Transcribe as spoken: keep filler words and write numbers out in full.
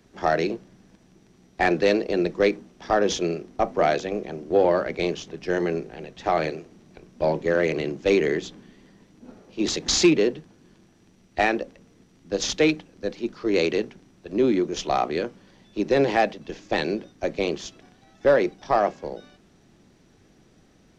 party, and then in the great partisan uprising and war against the German and Italian and Bulgarian invaders, he succeeded, and the state that he created, the new Yugoslavia, he then had to defend against very powerful